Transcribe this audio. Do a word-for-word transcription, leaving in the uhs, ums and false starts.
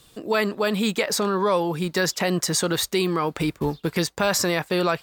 when when he gets on a roll, he does tend to sort of steamroll people, because personally I feel like